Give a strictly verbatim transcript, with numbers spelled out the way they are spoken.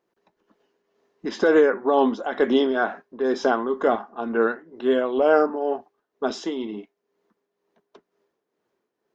He studied at Rome's Accademia di San Luca under Guglielmo Massini.